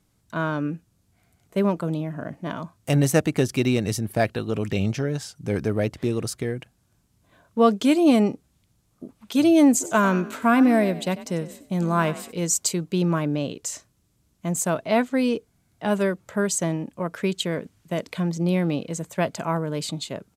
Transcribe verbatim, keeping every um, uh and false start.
um, they won't go near her, no. And is that because Gideon is, in fact, a little dangerous? They're, they're right to be a little scared? Well, Gideon, Gideon's um, primary objective in life is to be my mate. And so every other person or creature that comes near me is a threat to our relationship.